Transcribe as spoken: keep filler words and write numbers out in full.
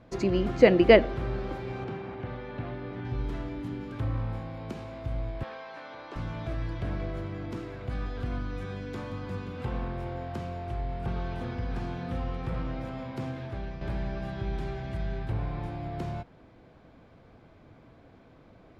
TV Chandigarh.